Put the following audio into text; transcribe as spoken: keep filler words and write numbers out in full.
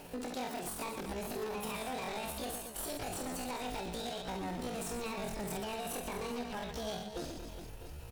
Un quiero felicitarte por este nuevo cargo. La verdad es que siempre decimos es la abeja al tigre cuando tienes una responsabilidad de ese tamaño, porque